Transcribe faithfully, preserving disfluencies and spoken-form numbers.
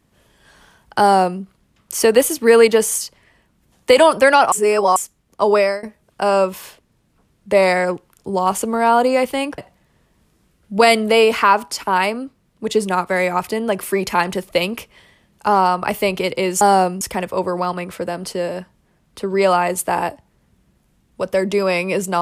Um, so this is really just, they don't, they're not aware of their loss of morality, I think. When they have time, which is not very often, like free time to think, um, I think it is um, it's kind of overwhelming for them to to realize that what they're doing is not